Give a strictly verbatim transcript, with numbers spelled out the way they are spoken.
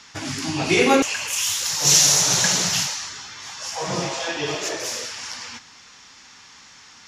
देव